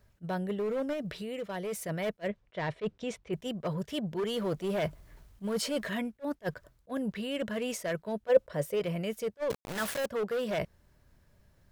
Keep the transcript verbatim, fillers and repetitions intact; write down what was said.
बंगलुरु में भीड़ वाले समय पर ट्रैफिक की स्थिति बहुत ही बुरी होती है। मुझे घंटों तक उन भीड़ भरी सड़कों पर फंसे रहने से तो नफरत हो गई है।